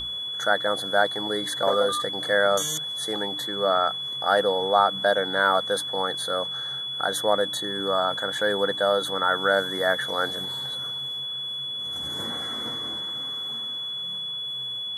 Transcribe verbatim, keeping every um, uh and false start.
track down some vacuum leaks, got all those taken care of, seeming to uh, idle a lot better now at this point. So I just wanted to uh, kind of show you what it does when I rev the actual engine.